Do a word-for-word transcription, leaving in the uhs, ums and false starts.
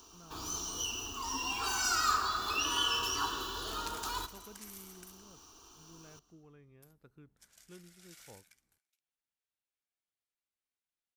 เขาก็ดีแบบดูแลกูอะไรอย่างเงี้ยแต่คือเรื่องนี้ก็เลยขอ